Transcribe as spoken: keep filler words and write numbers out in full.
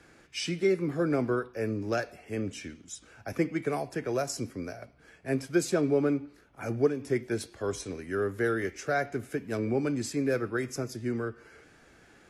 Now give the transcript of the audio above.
She gave him her number and let him choose. I think we can all take a lesson from that. And to this young woman, I wouldn't take this personally. You're a very attractive, fit young woman. You seem to have a great sense of humor.